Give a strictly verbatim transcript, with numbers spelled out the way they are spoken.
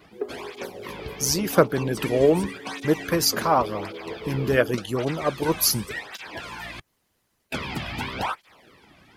Sie verbindet Rom mit Pescara in der Region Abruzzen.